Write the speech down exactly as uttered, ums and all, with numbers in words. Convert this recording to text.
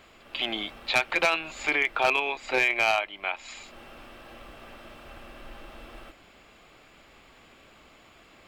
機に着弾する可能性があります。